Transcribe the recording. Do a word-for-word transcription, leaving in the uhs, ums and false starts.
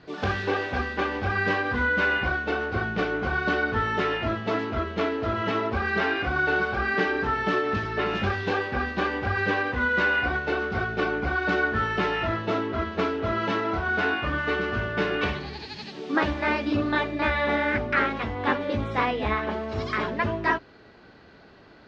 Mana di mana anak kambing saya, anak kambing